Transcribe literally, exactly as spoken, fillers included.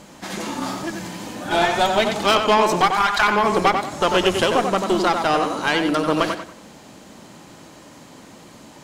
Dạ mấy con sập bắt hai trăm con sập bắt tao phải chụp sửa bắt bắt tu sạp chờ lắm ai mình đang tao mấy